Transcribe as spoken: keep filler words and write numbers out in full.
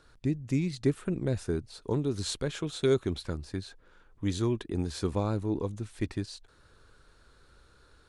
Did these different methods, under the special circumstances, result in the survival of the fittest?